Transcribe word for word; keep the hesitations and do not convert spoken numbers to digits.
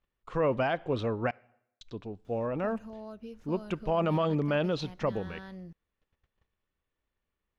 Krovac was a rat little foreigner, looked upon among the men as a troublemaker.